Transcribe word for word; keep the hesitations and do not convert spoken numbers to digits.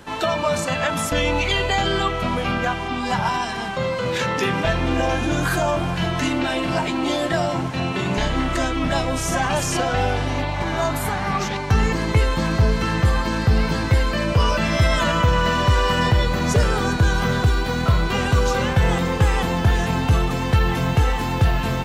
Có bao giờ em suy nghĩ đến lúc mình gặp lại, tim em là hư không, tim anh lạnh như đâu, bị ngăn cơn đau xa xôi. Làm sao